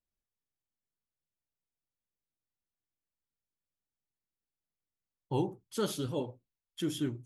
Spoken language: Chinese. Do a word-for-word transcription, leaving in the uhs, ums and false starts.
哦，这时候就是